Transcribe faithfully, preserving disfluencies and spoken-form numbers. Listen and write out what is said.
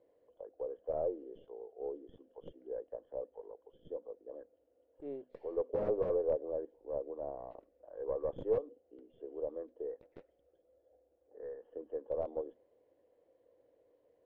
tal cual está, y eso hoy es imposible de alcanzar por la oposición prácticamente. Mm. Con lo cual va a haber alguna, alguna evaluación y seguramente eh, se intentará modificar